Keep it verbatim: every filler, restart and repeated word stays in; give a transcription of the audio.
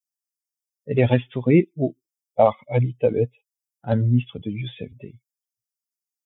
Elle est restaurée au par Ali Thabet, un ministre de Youssef Dey.